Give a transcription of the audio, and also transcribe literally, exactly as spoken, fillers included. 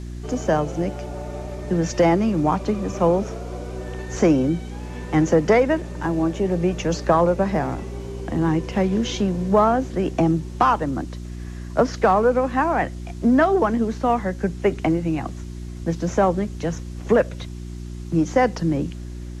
to Selznick, who was standing and watching this whole scene, and said, David, I want you to meet your Scarlett O'Hara. And I tell you, she was the embodiment of Scarlett O'Hara. No one who saw her could think anything else. Mister Selznick just flipped. He said to me,